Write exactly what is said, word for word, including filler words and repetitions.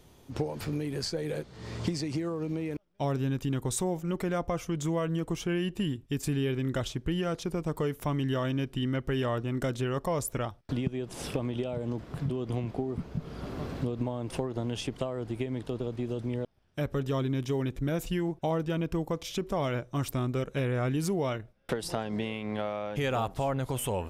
important for me to say that he's a hero to me. Ardhjen e tij në Kosovë nuk e la pa shfrytzuar një kushëri i tij, i cili erdhi nga Shqipëria që të takojë familjarin e tij me përjardhjen nga Gjirokastra. Lidhjet familjare nuk duhet humb kurrë, duhet marrën forta në shqiptarët, i kemi këto tradita të mira. E për djalin e Gjonit Matthew, ardhja në tokat shqiptare është ndër e realizuar. Hera parë në Kosovë,